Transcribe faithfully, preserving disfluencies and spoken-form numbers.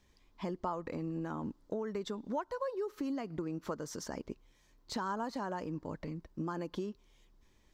help out in um, old age home, whatever you feel like doing for the society. Chala chala important. Manaki